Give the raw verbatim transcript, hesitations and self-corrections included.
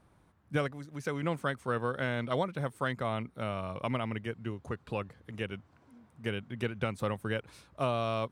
Yeah, like we, we said, we've known Frank forever, and I wanted to have Frank on. Uh, I'm gonna I'm gonna get do a quick plug and get it get it get it done so I don't forget. Uh,